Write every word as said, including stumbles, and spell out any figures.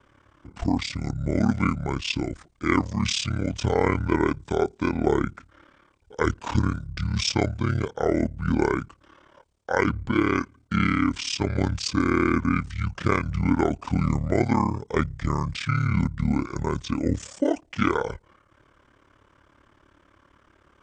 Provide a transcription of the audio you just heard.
personally motivate myself every single time that I thought that, like, I couldn't do something. I would be like, I bet if someone said, if you can't do it, I'll kill your mother, I guarantee you'll do it. And I'd say, oh, fuck yeah.